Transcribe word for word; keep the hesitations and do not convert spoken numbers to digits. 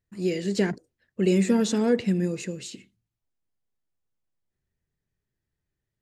也是加，我连续二十二天没有休息。